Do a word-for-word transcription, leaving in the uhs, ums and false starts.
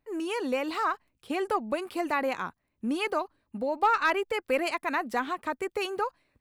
ᱱᱤᱭᱟᱹ ᱞᱮᱞᱦᱟ ᱠᱷᱮᱞ ᱫᱚ ᱵᱟᱹᱧ ᱠᱷᱮᱞ ᱫᱟᱲᱮᱭᱟᱜᱼᱟ ᱾ ᱱᱤᱭᱟᱹ ᱫᱚ ᱵᱳᱵᱟ ᱟᱹᱨᱤᱛᱮ ᱯᱮᱨᱮᱡ ᱟᱠᱟᱱᱟ ᱡᱟᱦᱟᱸ ᱠᱷᱟᱹᱛᱤᱨᱛᱮ ᱤᱧ ᱫᱚ